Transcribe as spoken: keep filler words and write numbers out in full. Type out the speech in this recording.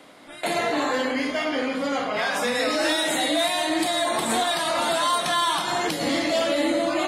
Permítame el uso de la palabra.